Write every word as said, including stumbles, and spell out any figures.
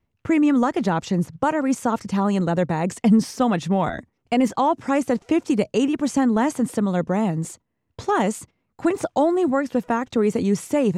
premium luggage options, buttery soft Italian leather bags, and so much more. And is all priced at fifty to eighty percent less than similar brands. Plus, Quince only works with factories that use safe,